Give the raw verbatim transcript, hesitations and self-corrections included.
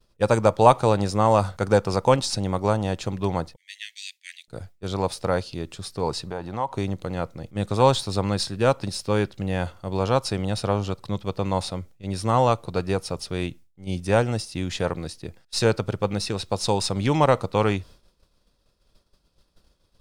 Я тогда плакала, не знала, когда это закончится, не могла ни о чем думать. У меня была паника. Я жила в страхе, я чувствовала себя одинокой и непонятной. Мне казалось, что за мной следят, и не стоит мне облажаться, и меня сразу же ткнут в это носом. Я не знала, куда деться от своей неидеальности и ущербности. Все это преподносилось под соусом юмора, который